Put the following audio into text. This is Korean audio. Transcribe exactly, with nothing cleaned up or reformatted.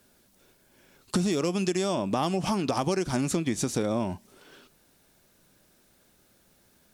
그래서 여러분들이요 마음을 확 놔버릴 가능성도 있었어요.